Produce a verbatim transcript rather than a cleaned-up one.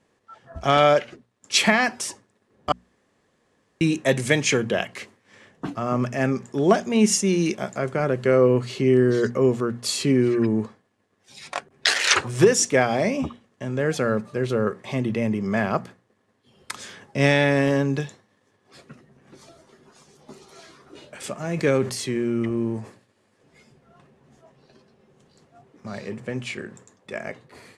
Uh, chat uh, the adventure deck. Um, and let me see, I've got to go here over to this guy. And there's our, there's our handy dandy map. And if I go to my adventure deck,